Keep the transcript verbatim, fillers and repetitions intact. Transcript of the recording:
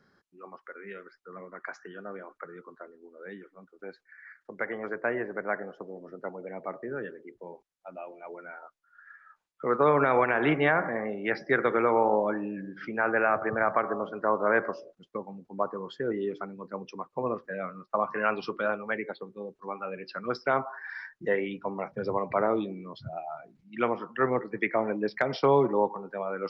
lo hemos perdido. Contra Castellón no habíamos perdido contra ninguno de ellos, ¿no? Entonces, son pequeños detalles. Es verdad que nosotros hemos entrado muy bien al partido y el equipo ha dado una buena, sobre todo una buena línea. Eh, y es cierto que luego al final de la primera parte hemos entrado otra vez, pues esto como un combate de boxeo, y ellos han encontrado mucho más cómodos, que nos estaban generando superioridad numérica, sobre todo por banda derecha nuestra, y ahí combinaciones de balón parado, y, nos ha, y lo hemos, lo hemos rectificado en el descanso, y luego con el tema de los